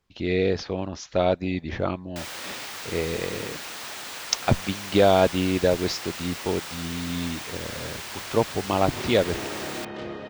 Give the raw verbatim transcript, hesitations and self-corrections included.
che sono stati, diciamo, eh, avvinghiati da questo tipo di eh, purtroppo malattia, perché